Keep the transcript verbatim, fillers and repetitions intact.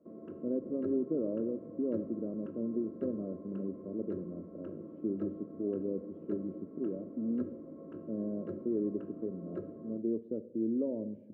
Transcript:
Jag vet vad de gjorde då, och då tycker jag lite grann att de visar de här som de har gjort alla bilderna tjugo tjugotvå versus tjugo tjugotre. Mm. Eh, och så är det ju lite skillnad. Men det är också att det är ju launch